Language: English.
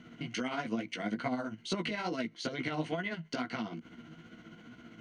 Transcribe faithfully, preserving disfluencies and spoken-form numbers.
You drive like drive a car. SoCal like Southern California dot com.